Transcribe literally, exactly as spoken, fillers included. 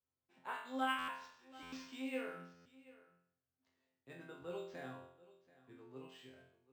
At last, he's here. And in the little town, in a little shed,